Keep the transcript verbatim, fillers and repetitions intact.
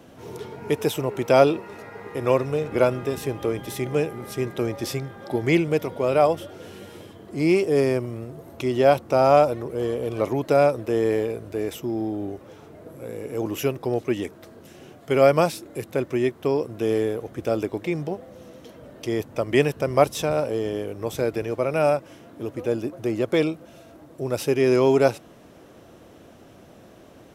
Este es un hospital enorme, grande, ciento veinticinco mil metros cuadrados y eh, que ya está eh, en la ruta de, de su eh, evolución como proyecto. Pero además está el proyecto de Hospital de Coquimbo, que también está en marcha, eh, no se ha detenido para nada, el Hospital de, de Illapel, una serie de obras